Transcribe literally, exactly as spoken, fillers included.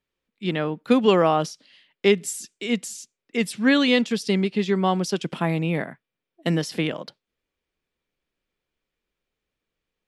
you know, Kubler-Ross, it's it's it's really interesting because your mom was such a pioneer in this field.